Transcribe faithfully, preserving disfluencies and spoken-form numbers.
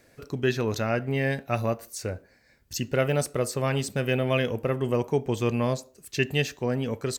běžel řádně a hladce. Přípravě na zpracování jsme věnovali opravdu velkou pozornost, včetně školení okrsku